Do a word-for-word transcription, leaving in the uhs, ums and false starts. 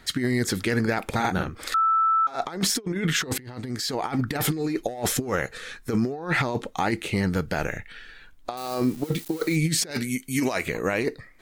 experience of getting that platinum. Uh, I'm still new to trophy hunting, so I'm definitely all for it. The more help I can, the better. Um, what, what you said, you, you like it, right?